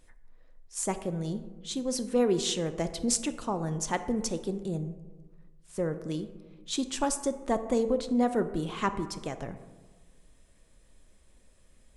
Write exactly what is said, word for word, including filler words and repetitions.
Secondly, she was very sure that Mister Collins had been taken in. Thirdly, she trusted that they would never be happy together.